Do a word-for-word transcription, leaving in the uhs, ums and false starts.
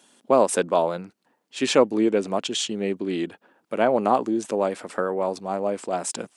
Well, said Balin, she shall bleed as much as she may bleed, but I will not lose the life of her whiles my life lasteth.